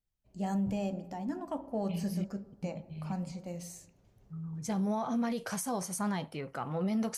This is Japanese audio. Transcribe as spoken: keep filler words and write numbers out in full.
止んでみたいなのがこう続くっえええて感じです。え、じゃあもうあまり傘をささないっていうか、もうめんどく